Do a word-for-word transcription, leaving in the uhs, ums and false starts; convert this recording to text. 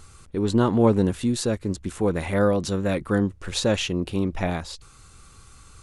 It was not more than a few seconds before the heralds of that grim procession came past.